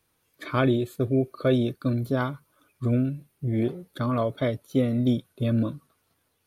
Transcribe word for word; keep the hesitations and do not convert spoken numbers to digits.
查理似乎可以更加容与长老派建立联盟。